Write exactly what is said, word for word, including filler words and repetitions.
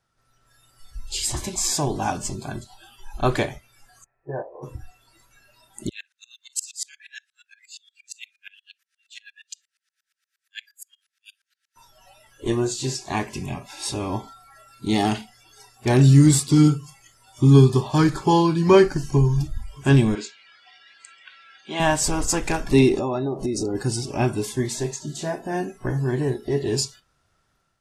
Jeez, that thing's so loud sometimes. Okay. Yeah. Yeah. It was just acting up, so yeah. Gotta use the the high quality microphone. Anyways. Yeah, so it's like got the oh I know what these are because I have the three sixty chat pad, wherever it is it is.